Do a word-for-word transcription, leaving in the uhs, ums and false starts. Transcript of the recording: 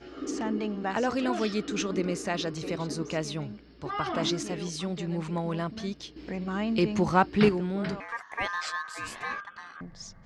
Alors il envoyait toujours des messages à différentes occasions pour partager sa vision du mouvement olympique et pour rappeler au monde